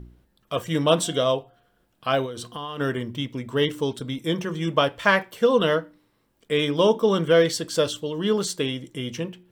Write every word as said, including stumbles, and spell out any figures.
A few months ago, I was honored and deeply grateful to be interviewed by Pat Kilner, a local and very successful real estate agent